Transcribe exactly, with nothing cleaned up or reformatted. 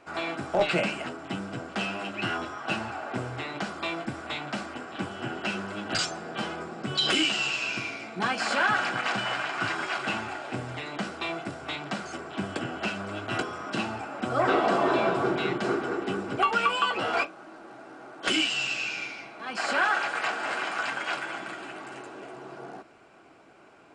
Ok. Nice shot. Oh. It went in. Nice shot.